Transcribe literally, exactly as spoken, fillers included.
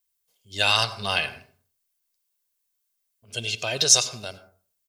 Ja, nein. Und wenn ich beide Sachen dann